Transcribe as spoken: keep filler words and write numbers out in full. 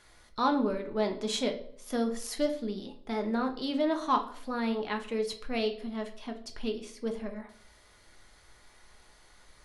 Onward went the ship, so swiftly that not even a hawk flying after its prey could have kept pace with her.